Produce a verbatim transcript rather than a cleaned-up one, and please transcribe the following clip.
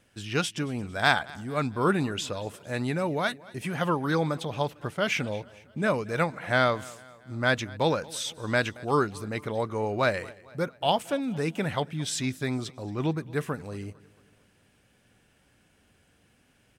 Just doing that, you unburden yourself, and you know what? If you have a real mental health professional, no, they don't have magic bullets or magic words that make it all go away. But often they can help you see things a little bit differently